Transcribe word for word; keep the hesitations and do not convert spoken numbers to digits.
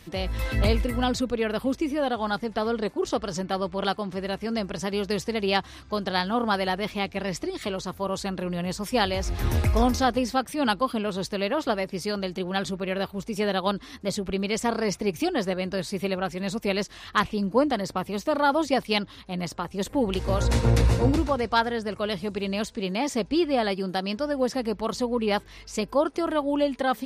El Tribunal Superior de Justicia de Aragón ha aceptado el recurso presentado por la Confederación de Empresarios de Hostelería contra la norma de la D G A que restringe los aforos en reuniones sociales. Con satisfacción acogen los hosteleros la decisión del Tribunal Superior de Justicia de Aragón de suprimir esas restricciones de eventos y celebraciones sociales a cincuenta en espacios cerrados y a cien en espacios públicos. Un grupo de padres del Colegio Pirineos Pirinés se pide al Ayuntamiento de Huesca que por seguridad se corte o regule el tráfico